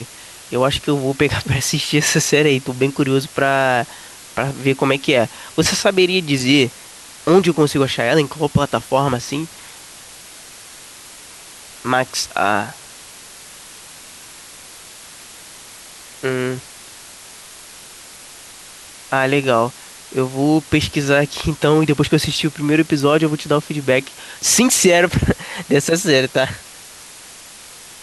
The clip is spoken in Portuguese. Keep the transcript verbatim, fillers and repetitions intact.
Eu acho que eu vou pegar pra assistir essa série aí. Tô bem curioso pra, pra ver como é que é. Você saberia dizer onde eu consigo achar ela? Em qual plataforma, assim? Max A. Hum. Ah, legal. Eu vou pesquisar aqui então. E depois que eu assistir o primeiro episódio, eu vou te dar o feedback sincero pra- dessa série, tá?